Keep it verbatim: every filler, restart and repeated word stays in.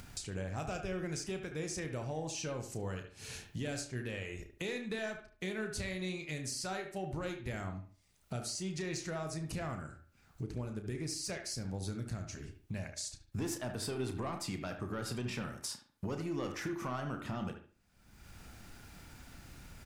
yesterday. I thought they were going to skip it. They saved a whole show for it yesterday. In-depth, entertaining, insightful breakdown of C J Stroud's encounter with one of the biggest sex symbols in the country. Next. This episode is brought to you by Progressive Insurance. Whether you love true crime or comedy,